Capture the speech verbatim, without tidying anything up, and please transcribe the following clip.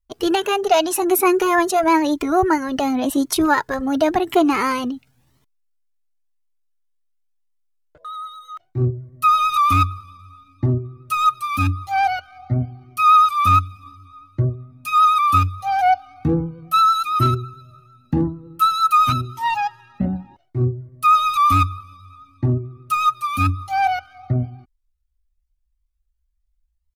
Tindakan tidak disangka-sangka Iwan Comel itu mengundang reaksi cuak pemuda berkenaan.